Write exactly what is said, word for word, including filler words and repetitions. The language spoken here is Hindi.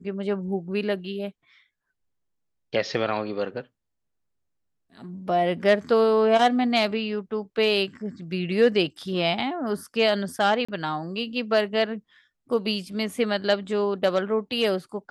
क्योंकि मुझे भूख भी लगी है। कैसे बनाओगी बर्गर? बर्गर तो यार मैंने अभी यूट्यूब पे एक वीडियो देखी है, उसके अनुसार ही बनाऊंगी कि बर्गर को बीच में से मतलब जो डबल रोटी है उसको